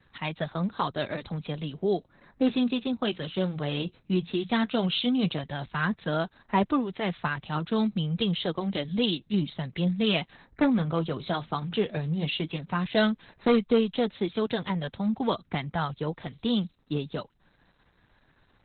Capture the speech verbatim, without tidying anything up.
孩子很好的儿童节礼物。立新基金会则认为，与其加重施虐者的罚则，还不如在法条中明定社工人力预算编列，更能够有效防治儿虐事件发生。所以对这次修正案的通过感到有肯定，也有